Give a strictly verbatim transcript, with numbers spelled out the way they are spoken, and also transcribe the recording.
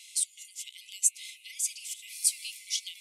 Suchen veranlasst, als er die freizügigen Schnitt